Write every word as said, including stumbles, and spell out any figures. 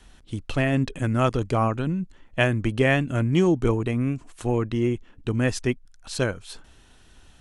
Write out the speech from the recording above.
He planned another garden and began a new building for the domestic serfs.